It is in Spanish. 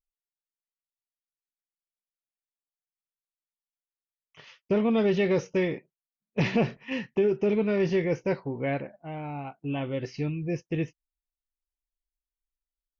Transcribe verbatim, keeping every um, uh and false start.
¿Tú alguna vez llegaste, ¿tú, tú alguna vez llegaste a jugar a la versión de Street